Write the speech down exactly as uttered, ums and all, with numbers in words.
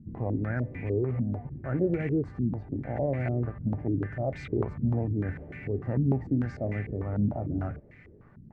program and undergraduate students from all around the country, the top schools come in here for ten weeks in the summer to learn about